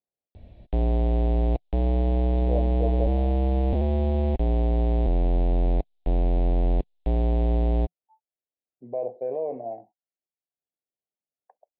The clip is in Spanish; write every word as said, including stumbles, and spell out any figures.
Barcelona.